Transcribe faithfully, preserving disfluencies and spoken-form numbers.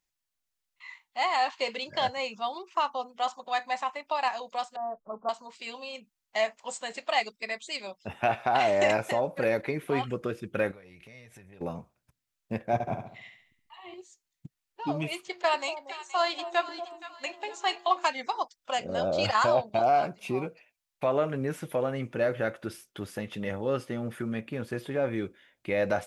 É, eu fiquei brincando aí. Vamos, por favor, no próximo, como vai começar a temporada, o próximo, o próximo filme é constando esse prego, porque não é possível. É, só o prego. Quem foi que Nossa, botou esse prego aí? Quem é esse vilão? é isso. Tu Não, me. e tipo, ela nem pensou em, nem pensou em colocar de volta o prego, não, tirar ou botar de Tira. volta. Falando nisso, falando em prego, já que tu, tu sente nervoso, tem um filme aqui, não sei se tu já viu, que é da